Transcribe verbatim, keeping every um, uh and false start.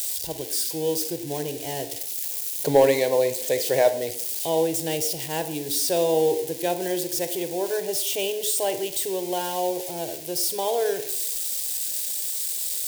Public Schools. Good morning, Ed. Good morning, Emily. Thanks for having me. Always nice to have you. So the governor's executive order has changed slightly to allow uh, the smaller